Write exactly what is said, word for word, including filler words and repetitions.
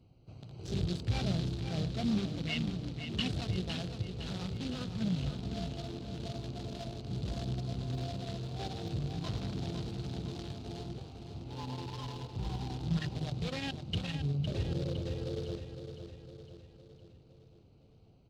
Si buscares quelcom diferent, has arribat a la fi del camí. Matadepera Ràdio.